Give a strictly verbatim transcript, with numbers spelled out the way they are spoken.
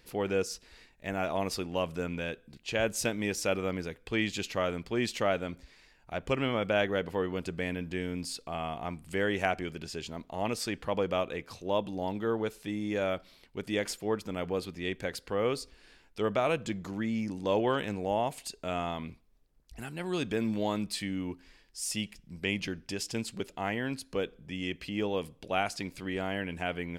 for this. And I honestly love them. That Chad sent me a set of them. He's like, please just try them. Please try them. I put them in my bag right before we went to Bandon Dunes. Uh, I'm very happy with the decision. I'm honestly probably about a club longer with the uh, with the X-Forge than I was with the Apex Pros. They're about a degree lower in loft. Um, and I've never really been one to seek major distance with irons, but the appeal of blasting three iron and having